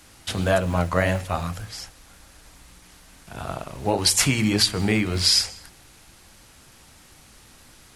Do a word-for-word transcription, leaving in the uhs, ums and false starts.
from that of my grandfathers. Uh, what was tedious for me was